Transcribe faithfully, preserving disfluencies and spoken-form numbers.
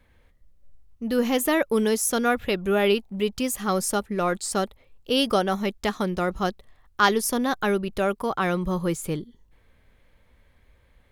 দুহেজাৰ ঊনৈছ চনৰ ফেব্ৰুৱাৰীত ব্ৰিটিছ হাউছ অৱ লৰ্ডছত এই গণহত্যা সন্দৰ্ভত আলোচনা আৰু বিতৰ্ক আৰম্ভ হৈছিল।